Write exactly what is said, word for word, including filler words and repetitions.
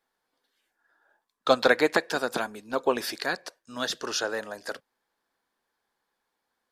Contra aquest acte de tràmit no qualificat no és procedent la intervenció.